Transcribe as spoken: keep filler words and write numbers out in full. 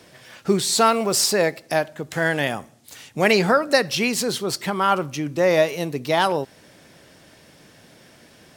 whose son was sick at Capernaum. When he heard that Jesus was come out of Judea into Galilee,